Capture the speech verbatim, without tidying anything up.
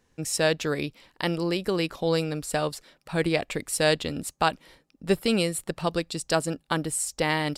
surgery and legally calling themselves podiatric surgeons. But the thing is, the public just doesn't understand